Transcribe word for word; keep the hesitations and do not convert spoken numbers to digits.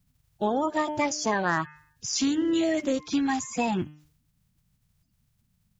大型車は進入できません。